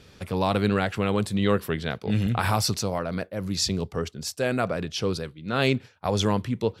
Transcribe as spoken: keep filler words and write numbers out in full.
like a lot of interaction. When I went to New York, for example, mm-hmm. I hustled so hard. I met every single person in stand-up. I did shows every night. I was around people.